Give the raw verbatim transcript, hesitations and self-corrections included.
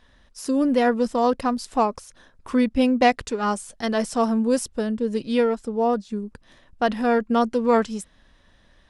Soon therewithal comes Fox, creeping back to us, and I saw him whisper into the ear of the War Duke, but heard not the word he said.